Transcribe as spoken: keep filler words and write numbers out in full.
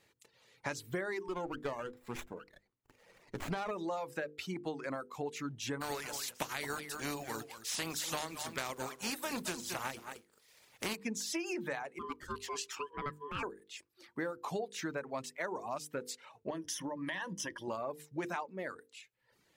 has very little regard for storge. It's not a love that people in our culture generally aspire to or sing songs about or even desire. And you can see that in the culture's treatment of marriage. We are a culture that wants eros, that wants romantic love without marriage.